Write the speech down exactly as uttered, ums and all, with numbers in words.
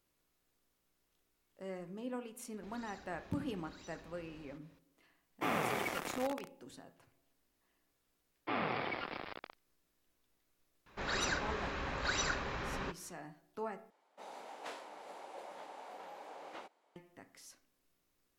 Meil olid siin mõned põhimõtted või soovitused. Siis toet näiteks